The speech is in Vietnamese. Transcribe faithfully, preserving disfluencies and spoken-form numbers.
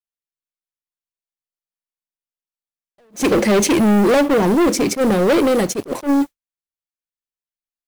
Chị cũng thấy chị lâu lắm rồi chị chưa nấu ấy, nên là chị cũng không